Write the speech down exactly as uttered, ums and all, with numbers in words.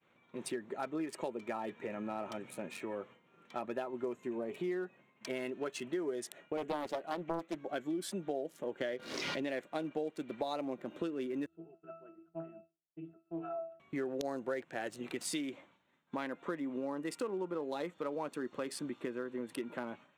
into your, I believe it's called the guide pin, I'm not one hundred percent sure. Uh, but that would go through right here. And what you do is, what I've done is I unbolted, I've loosened both, okay, and then I've unbolted the bottom one completely, and this will open up like a clam. You can pull out your worn brake pads, and you can see mine are pretty worn. They still have a little bit of life, but I wanted to replace them because everything was getting kind of